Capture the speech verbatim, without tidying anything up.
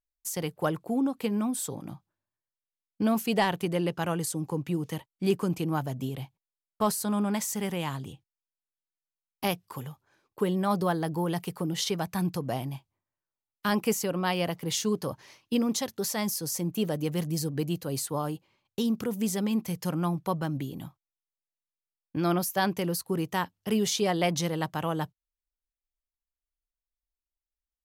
essere qualcuno che non sono. Non fidarti delle parole su un computer, gli continuava a dire. Possono non essere reali. Eccolo, quel nodo alla gola che conosceva tanto bene. Anche se ormai era cresciuto, in un certo senso sentiva di aver disobbedito ai suoi e improvvisamente tornò un po' bambino. Nonostante l'oscurità, riuscì a leggere la parola